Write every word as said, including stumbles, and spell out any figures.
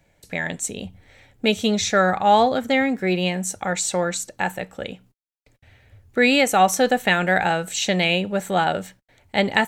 transparency, making sure all of their ingredients are sourced ethically. Bree is also the founder of Shanae with Love, an